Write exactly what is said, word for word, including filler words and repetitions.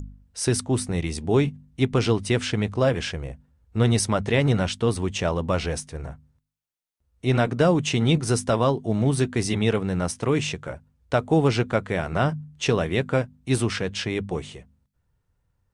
с искусной резьбой и пожелтевшими клавишами, но несмотря ни на что звучало божественно. Иногда ученик заставал у Музы Казимировны настройщика, такого же, как и она, человека из ушедшей эпохи.